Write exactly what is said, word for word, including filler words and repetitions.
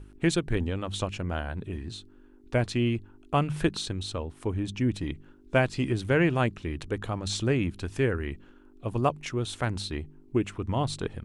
His opinion of such a man is, that he unfits himself for his duty, that he is very likely to become a slave to theory, a voluptuous fancy which would master him.